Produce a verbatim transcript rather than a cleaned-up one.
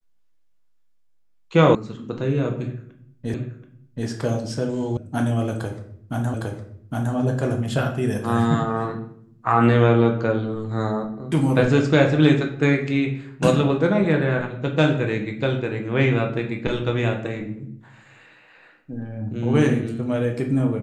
क्या होगा सर, बताइए आप ही। इ- इसका आंसर वो होगा आने वाला कल। आने वाला कल हमेशा आते ही रहता है। हाँ, आने वाला कल। हाँ, टुमारो। वैसे इसको ऐसे भी ले सकते हैं कि बहुत लोग बोलते हैं ना कि अरे यार तो कल करेंगे कल करेंगे, वही बात है कि कल कभी आता ही नहीं। हो गए हम्म। तुम्हारे कितने हो गए?